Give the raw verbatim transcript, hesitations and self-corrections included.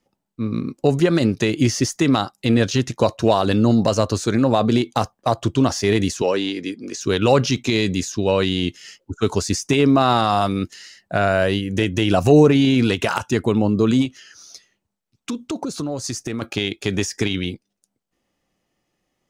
mh, ovviamente il sistema energetico attuale non basato su rinnovabili ha, ha tutta una serie di, suoi, di, di sue logiche, di suoi, il suo ecosistema, mh, eh, dei, dei lavori legati a quel mondo lì. Tutto questo nuovo sistema che, che descrivi,